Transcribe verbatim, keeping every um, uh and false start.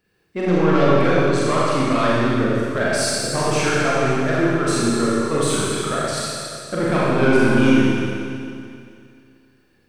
In the Word on the Go is brought to you by New Growth Press, the publisher helping every person grow closer to Christ. Every couple knows the need